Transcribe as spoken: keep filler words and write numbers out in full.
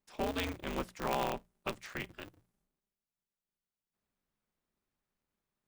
withholding and withdrawal of treatment.